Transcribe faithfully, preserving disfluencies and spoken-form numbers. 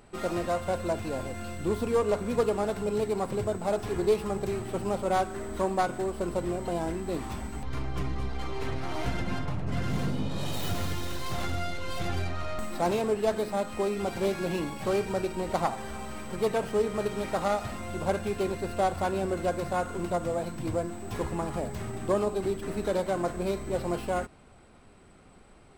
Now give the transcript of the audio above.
करने का फैसला किया है। दूसरी ओर लखवी को जमानत मिलने के मसले पर भारत की विदेश मंत्री सुषमा स्वराज सोमवार को संसद में बयान देंगी। सानिया मिर्जा के साथ कोई मतभेद नहीं, शोएब मलिक ने कहा। क्रिकेटर शोएब मलिक ने कहा कि भारतीय टेनिस स्टार सानिया मिर्जा के साथ उनका वैवाहिक जीवन सुखमय है। दोनों के बीच किसी तरह का मतभेद या समस्या